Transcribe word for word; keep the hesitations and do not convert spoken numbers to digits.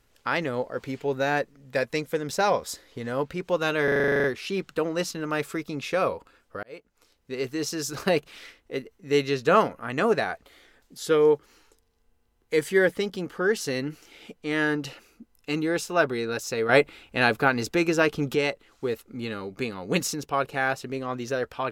I know are people that, that think for themselves. You know, people that are sheep don't listen to my freaking show, right? This is like, it, they just don't. I know that. So if you're a thinking person and and you're a celebrity, let's say, right? And I've gotten as big as I can get with, you know, being on Winston's podcast and being on these other podcasts